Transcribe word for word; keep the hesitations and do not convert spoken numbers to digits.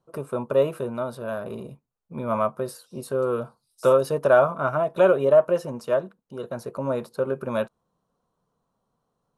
que fue un pre-IFES, ¿no? O sea, y mi mamá pues hizo todo ese trabajo, ajá, claro, y era presencial y alcancé como a ir solo el primer